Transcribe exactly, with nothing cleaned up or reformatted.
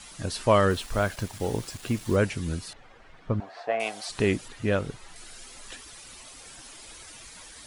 as far as practicable, to keep regiments from the same state together.